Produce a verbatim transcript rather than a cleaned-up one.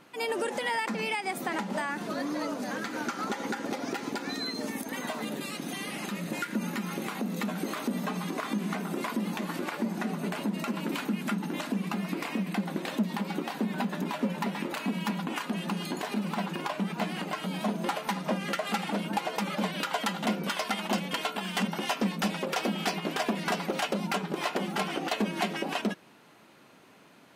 నేను గుర్తుండేదాకా వీడియో చేస్తాను అత్త.